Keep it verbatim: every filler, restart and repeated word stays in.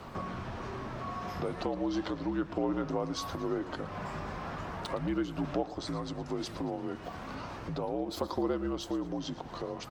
da je to muzika druge polovine dvadesetog veka, a mi već duboko se nalazimo u dvadeset prvom veku, da ovo svako vreme ima svoju muziku, kao što